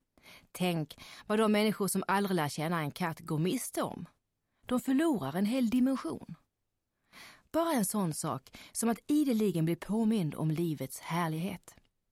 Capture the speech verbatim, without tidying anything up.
Tänk vad de människor som aldrig lär känna en katt går miste om. De förlorar en hel dimension. Bara en sån sak som att ideligen bli påmind om livets härlighet.